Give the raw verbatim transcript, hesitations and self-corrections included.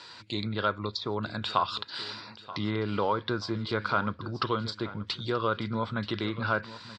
gegen die Revolution entfacht. Die Leute sind ja keine blutrünstigen Tiere, die nur auf eine Gelegenheit